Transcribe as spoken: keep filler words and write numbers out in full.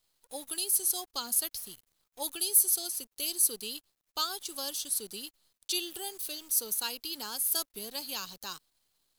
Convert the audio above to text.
ઓગણીસો પાસઠથી ઓગણીસો સિત્તેર સુધી પાંચ વર્ષ સુધી ચિલ્ડ્રન ફિલ્મ સોસાયટીના સભ્ય રહ્યા હતા.